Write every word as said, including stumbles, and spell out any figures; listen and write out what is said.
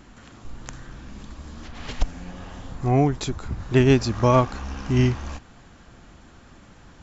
мультик леди баг и